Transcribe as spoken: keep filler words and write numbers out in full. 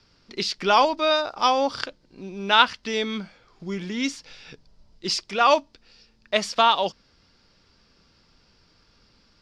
Ich glaube auch nach dem Release, ich glaube, es war auch